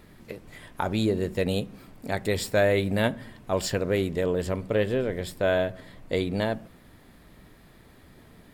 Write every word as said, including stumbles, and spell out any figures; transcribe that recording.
havia de tenir aquesta eina al servei de les empreses, aquesta eina